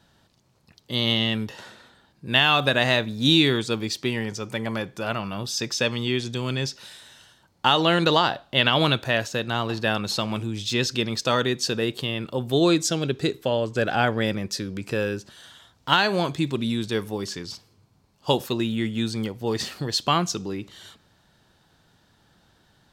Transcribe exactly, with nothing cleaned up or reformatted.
And now that I have years of experience, I think I'm at, I don't know, six, seven years of doing this, I learned a lot. And I want to pass that knowledge down to someone who's just getting started so they can avoid some of the pitfalls that I ran into, because I want people to use their voices. Hopefully you're using your voice responsibly.